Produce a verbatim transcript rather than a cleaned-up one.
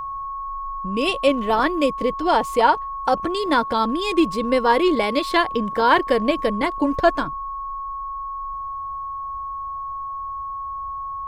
में एनरान नेतृत्व आसेआ अपनी नाकामियें दी जिम्मेवारी लैने शा इन्कार करने कन्नै कुंठत आं।